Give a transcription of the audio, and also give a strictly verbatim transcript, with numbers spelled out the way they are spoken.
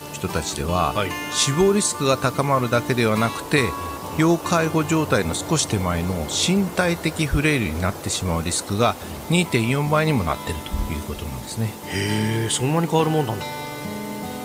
人たちでは、はい、死亡リスクが高まるだけではなくて要介護状態の少し手前の身体的フレイルになってしまうリスクが にてんよん 倍にもなっているということなんですね。へー、そんなに変わるもんなんだ。